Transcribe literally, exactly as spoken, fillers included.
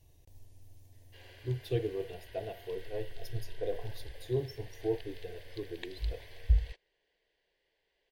Flugzeuge wurden erst dann erfolgreich, als man sich bei der Konstruktion vom Vorbild der Natur gelöst hat.